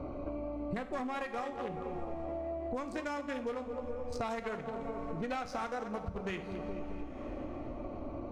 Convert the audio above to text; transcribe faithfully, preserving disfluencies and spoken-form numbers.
है तो हमारे गांव के। कौन से गांव के? बोलो, साहेगढ़, जिला सागर, मध्य प्रदेश।